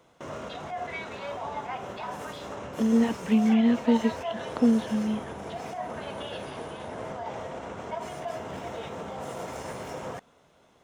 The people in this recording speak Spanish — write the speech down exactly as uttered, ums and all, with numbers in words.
La primera película con sonido.